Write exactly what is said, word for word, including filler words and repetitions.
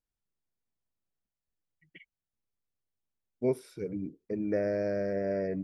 بص ال ال